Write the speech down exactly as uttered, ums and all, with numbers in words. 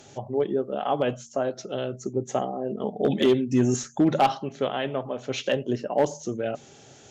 auch nur ihre Arbeitszeit äh, zu bezahlen, um eben dieses Gutachten für einen nochmal verständlich auszuwerten.